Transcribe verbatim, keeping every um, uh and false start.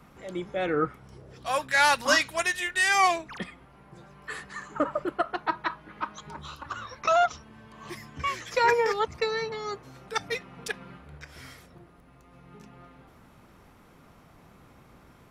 any better. Oh God, Link, what did you do? God! Jagger, what's going on?